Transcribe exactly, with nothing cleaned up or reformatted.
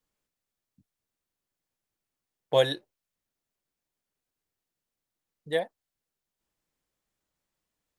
Pol- ¿Ya?